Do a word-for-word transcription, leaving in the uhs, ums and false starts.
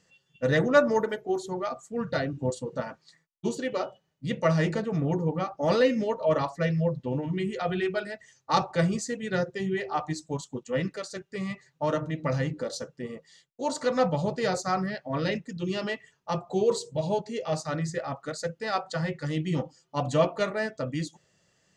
Regular mode में course होगा, full time course होता है। दूसरी बात, ये पढ़ाई का जो मोड होगा ऑनलाइन मोड और ऑफलाइन मोड दोनों में ही अवेलेबल है। आप कहीं से भी रहते हुए आप इस कोर्स को ज्वाइन कर सकते हैं और अपनी पढ़ाई कर सकते हैं। कोर्स करना बहुत ही आसान है। ऑनलाइन की दुनिया में आप कोर्स बहुत ही आसानी से आप कर सकते हैं। आप चाहे कहीं भी हो, आप जॉब कर रहे हैं तब भी